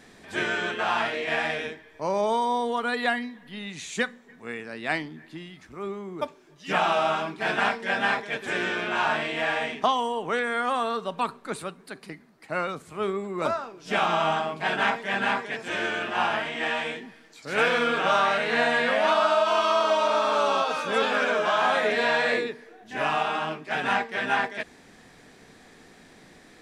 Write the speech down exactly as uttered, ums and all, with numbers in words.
July. Oh, what a Yankee ship with a Yankee crew. John Kanaka July. Oh, where are the buckers with to kick her through? Oh, John Kanaka July. July. Oh, July. John Kanaka.